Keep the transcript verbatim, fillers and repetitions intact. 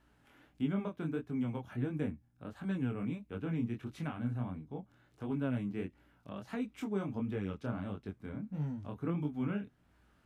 이명박 전 대통령과 관련된 사면 여론이 여전히 이제 좋지는 않은 상황이고, 더군다나 이제 사익 추구형 범죄였잖아요. 어쨌든 음. 어, 그런 부분을